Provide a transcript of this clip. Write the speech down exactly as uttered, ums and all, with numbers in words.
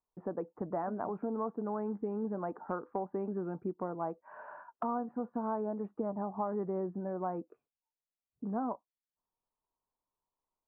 said like to them that was one of the most annoying things and like hurtful things is when people are like, oh, I'm so sorry, I understand how hard it is, and they're like, no,